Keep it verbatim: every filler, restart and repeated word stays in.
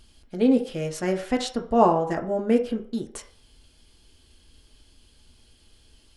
In any case, I have fetched a ball that will make him eat.